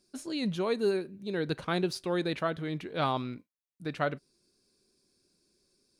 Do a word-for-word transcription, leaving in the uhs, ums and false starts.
honestly enjoy the, you know, the kind of story they tried to int- um they tried to